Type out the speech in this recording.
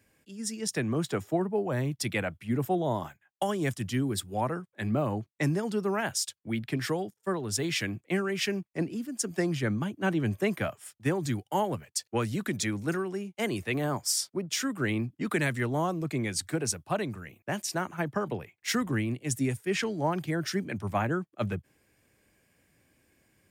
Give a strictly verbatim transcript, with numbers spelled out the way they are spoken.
Easiest and most affordable way to get a beautiful lawn. All you have to do is water and mow, and they'll do the rest. Weed control, fertilization, aeration, and even some things you might not even think of. They'll do all of it, while you can do literally anything else. With TruGreen, you can have your lawn looking as good as a putting green. That's not hyperbole. TruGreen is the official lawn care treatment provider of the